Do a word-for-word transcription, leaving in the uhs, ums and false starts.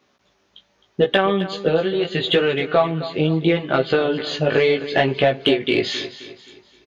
The town's earliest history recounts Indian assaults, raids, and captivities.